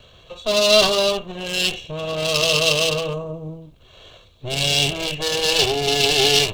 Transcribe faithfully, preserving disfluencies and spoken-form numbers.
salvation. Be there.